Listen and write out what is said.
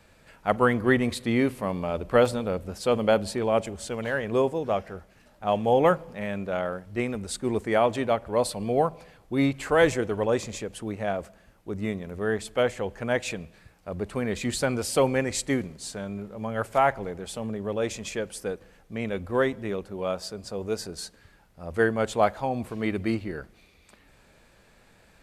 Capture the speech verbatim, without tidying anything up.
I bring greetings to you from uh, the president of the Southern Baptist Theological Seminary in Louisville, Doctor Al Mohler, and our dean of the School of Theology, Doctor Russell Moore. We treasure the relationships we have with Union, a very special connection uh, between us. You send us so many students, and among our faculty, there's so many relationships that mean a great deal to us, and so this is uh, very much like home for me to be here.